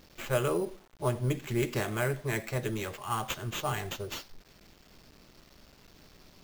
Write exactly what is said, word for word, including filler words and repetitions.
Fellow und Mitglied der American Academy of Arts and Sciences.